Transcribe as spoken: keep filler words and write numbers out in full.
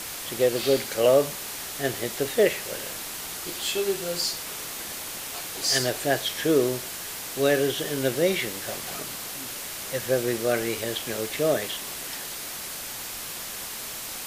to get a good club and hit the fish with it. It surely does. And if that's true, where does innovation come from, if everybody has no choice?